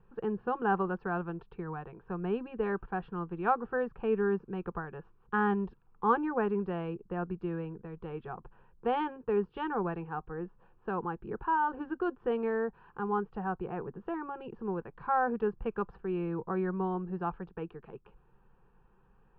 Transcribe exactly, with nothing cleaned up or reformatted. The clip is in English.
in some level that's relevant to your wedding. So maybe they're professional videographers, caterers, makeup artists, and on your wedding day they'll be doing their day job. Then there's general wedding helpers. So it might be your pal who's a good singer and wants to help you out with the ceremony, someone with a car who does pickups for you, or your mum who's offered to bake your cake.